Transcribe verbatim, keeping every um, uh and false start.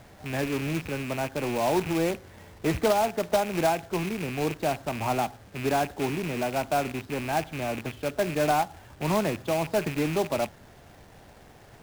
महज उन्नीस रन बनाकर वो आउट हुए। इसके बाद कप्तान विराट कोहली ने मोर्चा संभाला। विराट कोहली ने लगातार दूसरे मैच में अर्धशतक जड़ा। उन्होंने चौसठ गेंदों पर